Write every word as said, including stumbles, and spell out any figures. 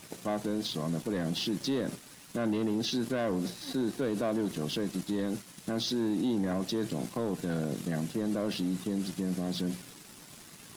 发生死亡的不良事件。那年龄是在五十四岁到六十九岁之间，那是疫苗接种后的两天到二十一天之间发生。